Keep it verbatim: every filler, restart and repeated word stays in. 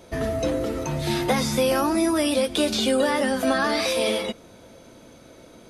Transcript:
That's the only way to get you out of my head.